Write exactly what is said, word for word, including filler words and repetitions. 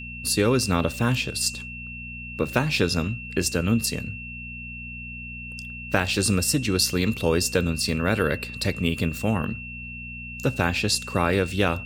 D'Annunzio is not a fascist, but fascism is D'Annunzian. Fascism assiduously employs D'Annunzian rhetoric, technique, and form. The fascist cry of "Ja,